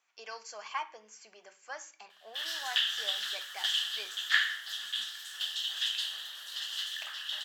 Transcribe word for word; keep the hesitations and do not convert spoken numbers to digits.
It also happens to be the first and only one here that does this.